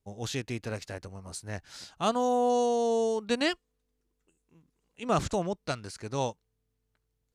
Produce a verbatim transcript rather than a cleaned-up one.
教えていただきたいと思いますね。あのー、でね、今ふと思ったんですけど、